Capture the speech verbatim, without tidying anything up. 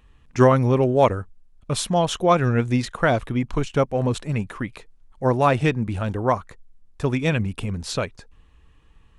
Drawing little water, a small squadron of these craft could be pushed up almost any creek, or lie hidden behind a rock, till the enemy came in sight.